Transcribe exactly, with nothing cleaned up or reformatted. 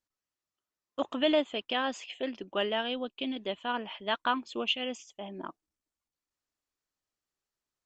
Uqbel ad fakkeɣ asekfel deg wallaɣ-iw akken ad d-afeɣ leḥdaqa s wacu ara s-sfehmeɣ.